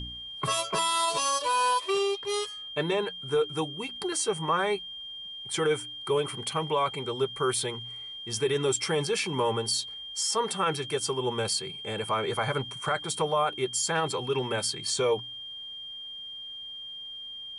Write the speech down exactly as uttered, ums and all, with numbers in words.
And then the, the weakness of my sort of going from tongue blocking to lip pursing is that in those transition moments, sometimes it gets a little messy. And if I, if I haven't practiced a lot, it sounds a little messy. So